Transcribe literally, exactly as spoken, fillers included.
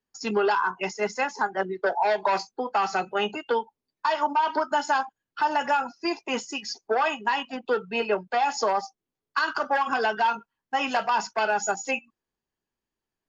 simula ang S S S hanggang dito August two thousand twenty-two ay umabot na sa halagang fifty-six point nine two billion pesos ang kabuuang halagang nailabas para sa